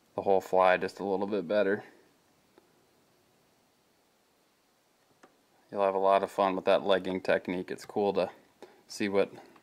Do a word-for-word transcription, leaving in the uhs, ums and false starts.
the whole fly just a little bit better. You'll have a lot of fun with that legging technique. It's cool to see what